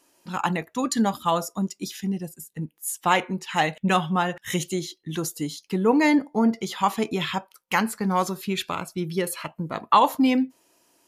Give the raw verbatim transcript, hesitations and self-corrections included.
Anekdote noch raus und ich finde, das ist im zweiten Teil nochmal richtig lustig gelungen und ich hoffe, ihr habt ganz genauso viel Spaß, wie wir es hatten beim Aufnehmen.